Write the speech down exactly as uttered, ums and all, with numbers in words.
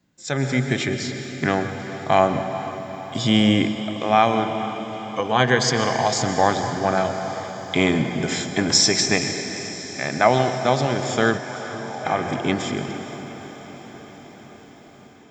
seventy-three pitches, you know. Um, he allowed a line drive single to Austin Barnes with one out in the in the sixth inning, and that was that was only the third out of the infield.